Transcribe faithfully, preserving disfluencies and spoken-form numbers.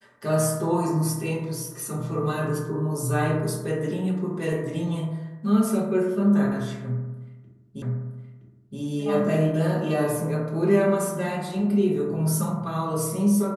Aquelas torres nos templos que são formadas por mosaicos, pedrinha por pedrinha. Nossa, é uma coisa fantástica. E, e a Tailândia e a Singapura é uma cidade incrível, como São Paulo, assim, só